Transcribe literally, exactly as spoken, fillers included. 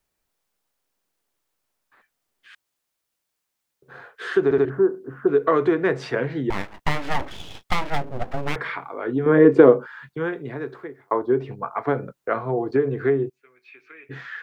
是的，是是的，哦，对，那钱是一样，但是但是你买卡了，因为就因为你还得退卡，我觉得挺麻烦的。然后我觉得你可以就去所以